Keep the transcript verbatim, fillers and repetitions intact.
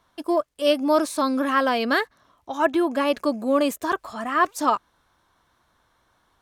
को एग्मोर सङ्ग्रहालयमा अडियो गाइडको गुणस्तर खराब छ।